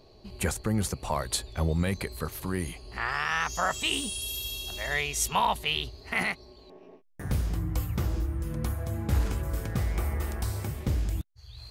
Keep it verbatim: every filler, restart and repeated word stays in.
Just bring us the parts, and we'll make it for free. Ah, for a fee. A very small fee.